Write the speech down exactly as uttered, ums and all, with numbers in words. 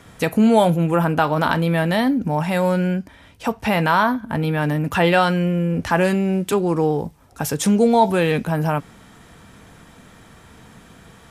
이제 공무원 공부를 한다거나 아니면은 뭐 해운 협회나 아니면은 관련 다른 쪽으로 갔어요. 중공업을 간 사람.